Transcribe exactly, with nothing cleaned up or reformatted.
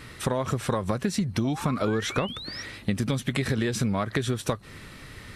vrae gevra, wat is die doel van ouerskap? En toe het ons bietjie gelees in Markus hoofstuk